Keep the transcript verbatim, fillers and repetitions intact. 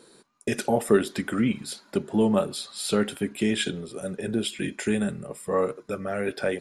It offers degrees, diplomas, certifications and industry training for the maritime